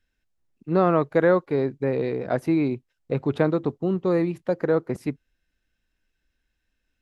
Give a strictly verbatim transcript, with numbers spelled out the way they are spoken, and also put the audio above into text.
No, no, creo que de, así, escuchando tu punto de vista, creo que sí